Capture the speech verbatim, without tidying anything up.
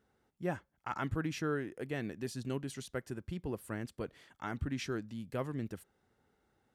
Yeah. I'm pretty sure, again, this is no disrespect to the people of France, but I'm pretty sure the government of